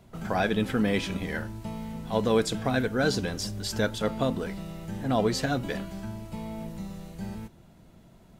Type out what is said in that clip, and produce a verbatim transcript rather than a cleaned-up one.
Private information here. Although it's a private residence, the steps are public and always have been.